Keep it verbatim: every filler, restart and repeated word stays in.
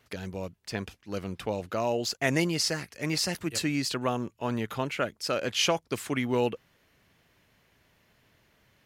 game by ten, eleven, twelve goals, and then you're sacked. And you're sacked with yep. two years to run on your contract. So it shocked the footy world.